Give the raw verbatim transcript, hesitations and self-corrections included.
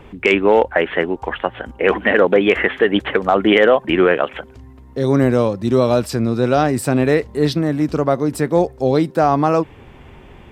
gehigo aizaigu kostatzen. Egunero behiek ez ditzeun aldiero dirue galtzen. Egunero dirua galtzen dutela, izan ere, esne litro bakoitzeko hogeita hamalau